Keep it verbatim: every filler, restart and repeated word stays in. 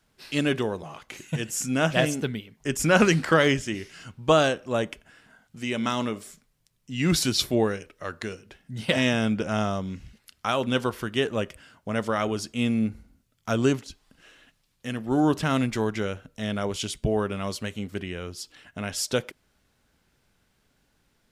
in a door lock. It's nothing. That's the meme. It's nothing crazy, but like the amount of uses for it are good. Yeah. And um, I'll never forget, like, whenever I was in, I lived in a rural town in Georgia, and I was just bored, and I was making videos, and I stuck